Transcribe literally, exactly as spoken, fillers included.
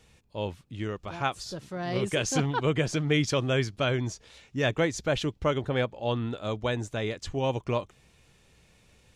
of Europe. Perhaps That's the phrase. we'll get some we'll get some meat on those bones. Yeah, great special programme coming up on uh, Wednesday at twelve o'clock.